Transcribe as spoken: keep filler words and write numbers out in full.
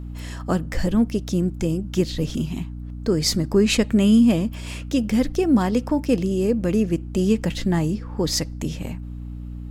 और घरों की कीमतें गिर रही हैं। तो इसमें कोई शक नहीं है कि घर के मालिकों के लिए बड़ी वित्तीय कठिनाई हो सकती है।